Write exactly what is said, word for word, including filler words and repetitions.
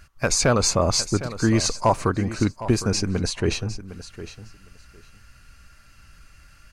At Salesforce, the degrees offered include Business Administration.